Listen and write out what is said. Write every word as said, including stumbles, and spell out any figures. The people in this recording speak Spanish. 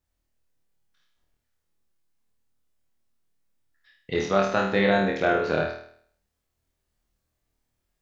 Es bastante grande, claro, o sea,